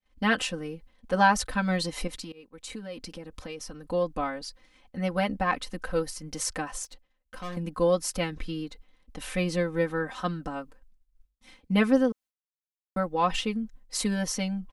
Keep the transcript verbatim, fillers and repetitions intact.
Naturally, the last comers of fifty-eight were too late to get a place on the gold bars, and they went back to the coast in disgust, calling the gold stampede the Fraser River humbug. Nevertheless, they were washing, sluicing,